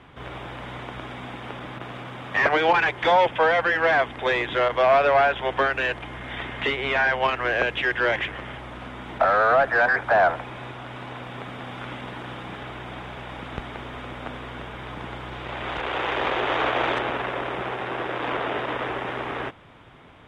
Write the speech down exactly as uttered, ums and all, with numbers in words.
And we want to go for every rev, please, uh, otherwise we'll burn the T E I one at your direction. Uh, roger, understand.